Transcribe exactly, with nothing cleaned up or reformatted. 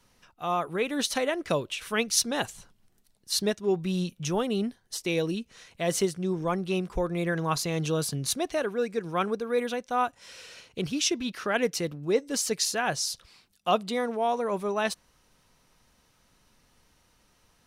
Uh, Raiders tight end coach, Frank Smith. Smith will be joining Staley as his new run game coordinator in Los Angeles. And Smith had a really good run with the Raiders, I thought. And he should be credited with the success of Darren Waller over the last